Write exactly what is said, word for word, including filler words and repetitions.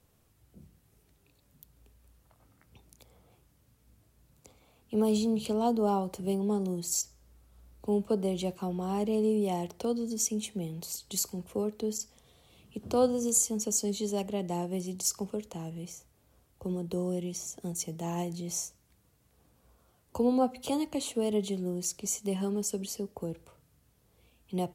Imagine que lá do alto vem uma luz, com o poder de acalmar e aliviar todos os sentimentos, desconfortos e todas as sensações desagradáveis e desconfortáveis, como dores, ansiedades, como uma pequena cachoeira de luz que se derrama sobre seu corpo. E na